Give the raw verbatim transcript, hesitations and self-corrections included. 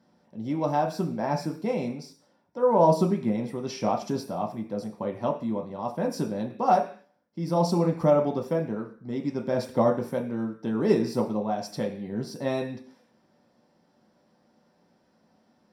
And he will have some massive games. There will also be games where the shot's just off and he doesn't quite help you on the offensive end, but he's also an incredible defender, maybe the best guard defender there is over the last ten years, and